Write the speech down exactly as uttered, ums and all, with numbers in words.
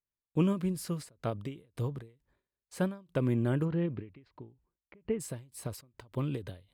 ᱩᱱᱵᱤᱝᱥᱚ ᱥᱚᱛᱟᱵᱫᱤ ᱮᱛᱚᱦᱚᱵ ᱨᱮ ᱥᱟᱱᱟᱢ ᱛᱟᱢᱤᱞᱱᱟᱲᱩ ᱨᱮ ᱵᱨᱤᱴᱤᱥ ᱠᱚ ᱠᱮᱴᱮᱡ ᱥᱟᱹᱦᱤᱡ ᱥᱟᱥᱚᱱ ᱛᱷᱟᱯᱚᱱ ᱞᱮᱫᱟᱭ ᱾